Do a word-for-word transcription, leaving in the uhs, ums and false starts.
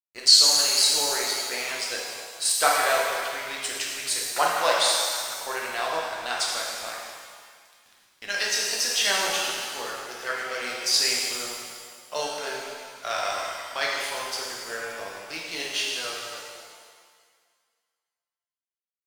It's so many stories of bands that stuck it out for three weeks or two weeks in one place, recorded an album, and that's what I find. You know, it's a, it's a challenge to record with everybody in the same room, open, uh, microphones everywhere, with all the leakage, you know.